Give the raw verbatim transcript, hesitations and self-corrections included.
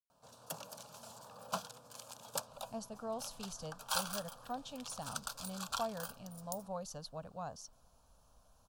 As the girls feasted, they heard a crunching sound and inquired in low voices what it was.